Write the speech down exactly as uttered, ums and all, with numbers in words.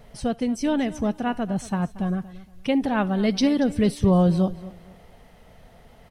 Sua attenzione fu attratta da Satana, che entrava leggero e flessuoso